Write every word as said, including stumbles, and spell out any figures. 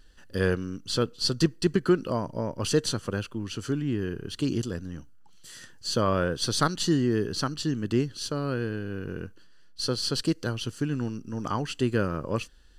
Øhm, så så det, det begyndte at, at, at sætte sig, for der skulle selvfølgelig øh, ske et eller andet jo. Så, så samtidig, samtidig med det, så, øh, så, så skete der jo selvfølgelig nogle, nogle afstikker også.